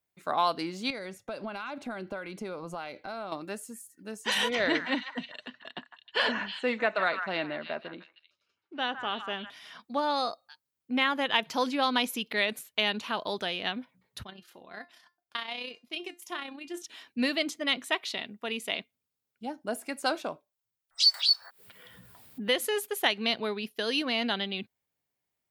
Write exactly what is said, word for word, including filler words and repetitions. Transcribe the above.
for all these years. But when I've turned thirty-two, it was like, oh, this is this is weird. So you've got the right plan there, Bethany. That's awesome. Well, now that I've told you all my secrets and how old I am, twenty-four, I think it's time we just move into the next section. What do you say? Yeah, let's get social. This is the segment where we fill you in on a new